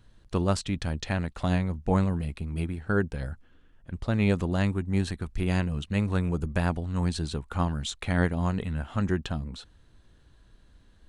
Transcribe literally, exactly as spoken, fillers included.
The lusty titanic clang of boiler-making may be heard there, and plenty of the languid music of pianos mingling with the babble noises of commerce carried on in a hundred tongues.